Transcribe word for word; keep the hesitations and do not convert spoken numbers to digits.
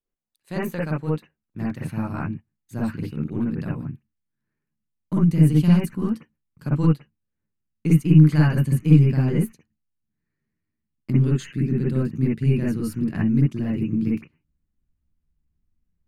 Fenster kaputt, merkt der Fahrer an, sachlich und ohne Bedauern. Und der Sicherheitsgurt? Kaputt. Ist Ihnen klar, dass das illegal ist? Im Rückspiegel bedeutet mir Pegasus mit einem mitleidigen Blick: